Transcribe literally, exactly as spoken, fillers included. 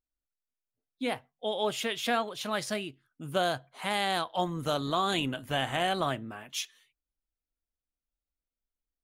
Yeah, or, or sh shall shall I say the hair on the line, the hairline match?